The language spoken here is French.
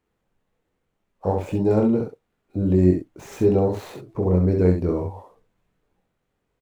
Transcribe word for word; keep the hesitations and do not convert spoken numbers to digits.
En finale, les s'élancent pour la médaille d'or.